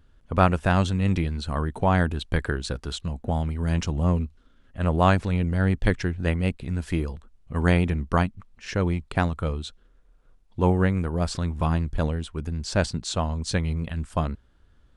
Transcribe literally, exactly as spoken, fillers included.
About a thousand Indians are required as pickers at the Snoqualmie Ranch alone, and a lively and merry picture they make in the field, arrayed in bright, showy calicoes, lowering the rustling vine pillars with incessant song, singing, and fun.